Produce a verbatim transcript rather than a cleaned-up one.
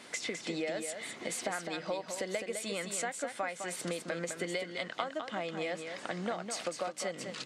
next fifty years, his family hopes the legacy and sacrifices made by Mister Lim and other pioneers are not forgotten.